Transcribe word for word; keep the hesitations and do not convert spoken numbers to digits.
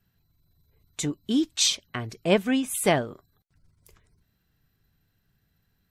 to each and every cell.